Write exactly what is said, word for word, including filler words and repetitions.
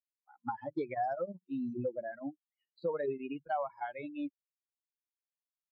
más allegados y lograron sobrevivir y trabajar en